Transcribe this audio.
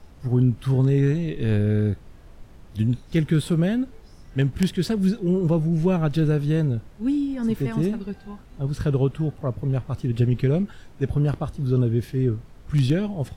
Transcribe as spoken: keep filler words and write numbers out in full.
pour une tournée euh, d'une quelques semaines, même plus que ça. Vous, on, on va vous voir à Jazz à Vienne. Oui, en effet, été. On sera de retour. Ah, vous serez de retour pour la première partie de Jamie Cullum. Les premières parties, vous en avez fait euh, plusieurs en France.